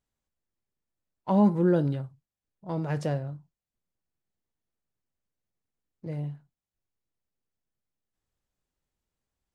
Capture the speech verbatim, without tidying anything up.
어, 물론요. 어, 맞아요. 네.